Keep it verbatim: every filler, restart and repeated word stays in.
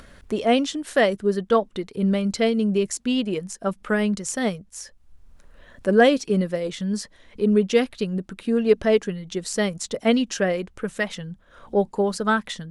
The ancient faith was adopted in maintaining the expedience of praying to saints. The late innovations in rejecting the peculiar patronage of saints to any trade, profession, or course of action